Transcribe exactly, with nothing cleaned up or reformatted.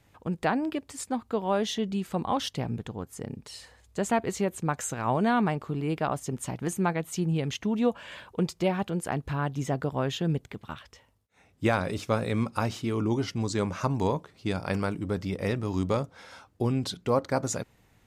Und dann gibt es noch Geräusche, die vom Aussterben bedroht sind. Deshalb ist jetzt Max Rauner, mein Kollege aus dem Zeitwissen-Magazin, hier im Studio und der hat uns ein paar dieser Geräusche mitgebracht. Ja, ich war im Archäologischen Museum Hamburg, hier einmal über die Elbe rüber und dort gab es ein